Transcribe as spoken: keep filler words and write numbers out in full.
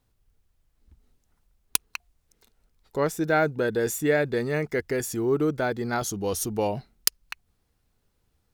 Kɔsiɖa gbe ɖe sia ɖe nye ŋkeke si woɖo da ɖi na subɔsubɔ.